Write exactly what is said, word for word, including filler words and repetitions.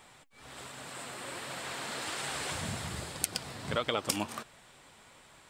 Creo que la tomó.